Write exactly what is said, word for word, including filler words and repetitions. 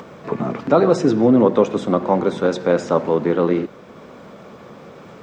po narodu. Da li vas je zbunilo to što su na kongresu S P S-a aplaudirali